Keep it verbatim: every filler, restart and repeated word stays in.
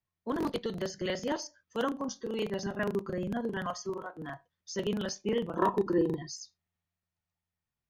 Una multitud d'esglésies foren construïdes arreu d'Ucraïna durant el seu regnat, seguint l'estil barroc ucraïnès.